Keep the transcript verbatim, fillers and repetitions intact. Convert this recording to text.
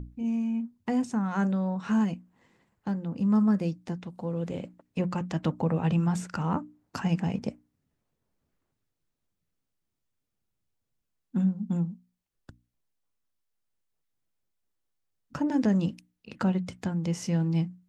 えー、あやさん、あの、はい。あの、今まで行ったところで良かったところありますか？海外で。うんうん。カナダに行かれてたんですよね。